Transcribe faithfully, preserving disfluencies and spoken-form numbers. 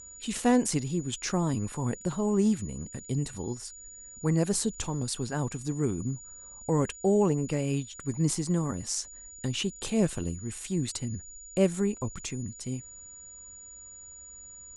She fancied he was trying for it the whole evening at intervals, whenever Sir Thomas was out of the room, or at all engaged with Missus Norris, and she carefully refused him every opportunity.